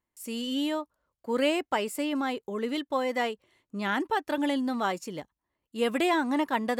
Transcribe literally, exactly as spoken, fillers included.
CEO. കുറെ പൈസയുമായി ഒളിവിൽ പോയതായി ഞാൻ പത്രങ്ങളിലൊന്നും വായിച്ചില്ല. എവിടെയാ അങ്ങനെ കണ്ടത്?